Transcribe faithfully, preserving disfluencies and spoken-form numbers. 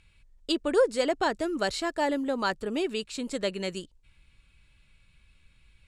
ఇప్పుడు జలపాతం వర్షాకాలంలో మాత్రమే వీక్షించదగినది.